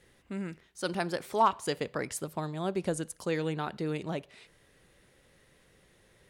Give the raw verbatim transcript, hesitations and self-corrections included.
Mm-hmm. Sometimes it flops if it breaks the formula because it's clearly not doing, like,